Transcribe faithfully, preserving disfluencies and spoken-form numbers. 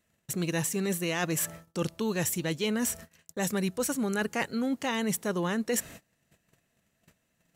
las migraciones de aves, tortugas y ballenas, las mariposas monarca nunca han estado antes